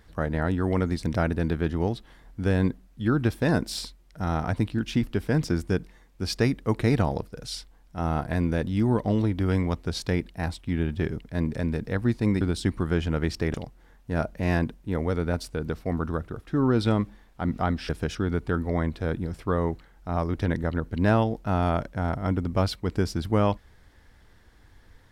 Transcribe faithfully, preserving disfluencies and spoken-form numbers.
right now, you're one of these indicted individuals, then your defense, uh, I think your chief defense is that the state okayed all of this. Uh, and that you were only doing what the state asked you to do, and, and that everything through the supervision of a state. Yeah, and you know whether that's the, the former director of tourism, I'm I'm sure that they're going to you know throw uh, Lieutenant Governor Pinnell uh, uh, under the bus with this as well.